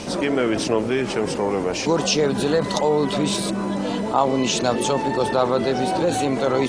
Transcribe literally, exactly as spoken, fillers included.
კი მე ვიცნობდი ჩემს ცხოვრებაში. გორჩი შევძლებთ ყოველთვის აღნიშნავ ცოფიკოს დაბადების დღეს, იმიტომ რომ